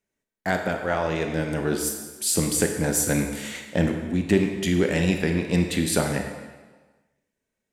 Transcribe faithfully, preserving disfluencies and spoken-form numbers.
at that rally, and then there was some sickness, and and we didn't do anything in Tucson